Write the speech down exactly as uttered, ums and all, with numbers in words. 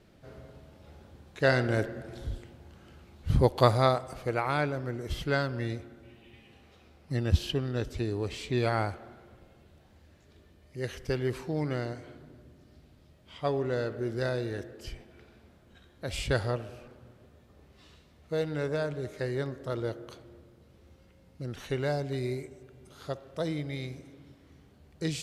كانت فقهاء في العالم الإسلامي من السنة والشيعة يختلفون حول بداية الشهر، فإن ذلك ينطلق من خلال خطين